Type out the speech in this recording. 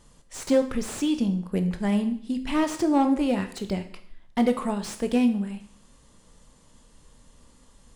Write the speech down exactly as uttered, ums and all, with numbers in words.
Still preceding Gwynplaine, he passed along the afterdeck and across the gangway.